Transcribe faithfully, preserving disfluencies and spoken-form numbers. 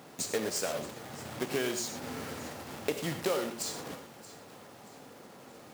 in the cell, because if you don't,